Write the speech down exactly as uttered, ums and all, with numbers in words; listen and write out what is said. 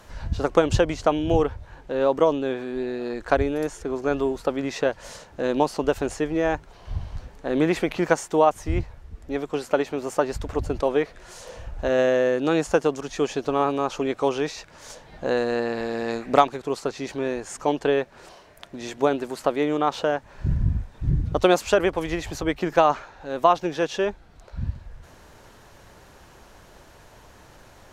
że tak powiem, przebić tam mur obronny Karyny. Z tego względu ustawili się mocno defensywnie. Mieliśmy kilka sytuacji, nie wykorzystaliśmy w zasadzie stuprocentowych. No niestety odwróciło się to na, na naszą niekorzyść. Bramkę, którą straciliśmy z kontry, gdzieś błędy w ustawieniu nasze. Natomiast w przerwie powiedzieliśmy sobie kilka ważnych rzeczy.